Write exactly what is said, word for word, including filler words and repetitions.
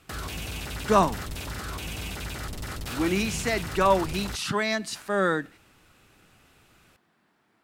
Go. When he said go, he transferred